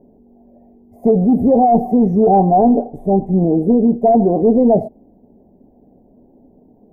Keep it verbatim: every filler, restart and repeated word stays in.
Ces différents séjours en Inde sont une véritable révélation.